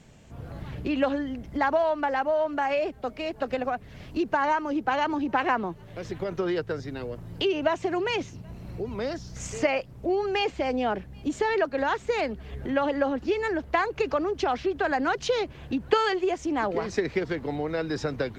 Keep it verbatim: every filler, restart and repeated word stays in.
Y los, la bomba, la bomba, esto, que esto, que lo... Y pagamos, y pagamos, y pagamos. ¿Hace cuántos días están sin agua? Y va a ser un mes. ¿Un mes? Se, un mes, señor. ¿Y sabe lo que lo hacen? Los, los llenan los tanques con un chorrito a la noche y todo el día sin agua. ¿Qué dice el jefe comunal de Santa Cruz?